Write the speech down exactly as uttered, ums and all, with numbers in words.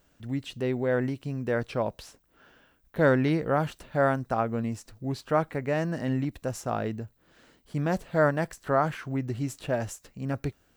which they were licking their chops. Curly rushed her antagonist, who struck again and leaped aside. He met her next rush with his chest, in a pe-